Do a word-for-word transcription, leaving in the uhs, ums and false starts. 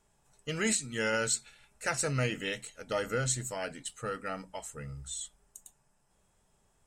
In recent years, Katamavik has diversified its program offerings.